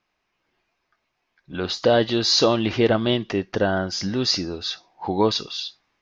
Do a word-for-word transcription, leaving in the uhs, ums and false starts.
Los tallos son ligeramente translúcidos, jugosos.